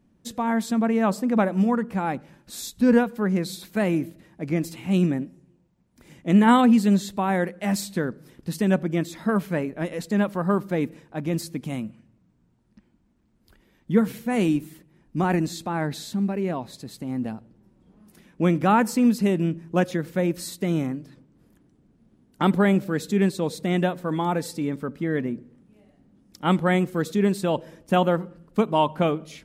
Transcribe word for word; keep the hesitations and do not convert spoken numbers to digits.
inspire somebody else. Think about it. Mordecai stood up for his faith against Haman. And now he's inspired Esther to stand up against her faith, uh, stand up for her faith against the king. Your faith might inspire somebody else to stand up. When God seems hidden, let your faith stand. I'm praying for students who will stand up for modesty and for purity. I'm praying for students who will tell their football coach,